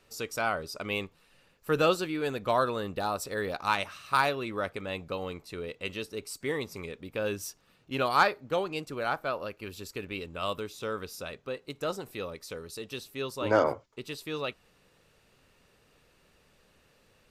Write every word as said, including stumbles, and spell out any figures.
six hours. I mean, for those of you in the Garland, Dallas area, I highly recommend going to it and just experiencing it because, you know, I going into it, I felt like it was just going to be another service site, but it doesn't feel like service. It just feels like no. It just feels like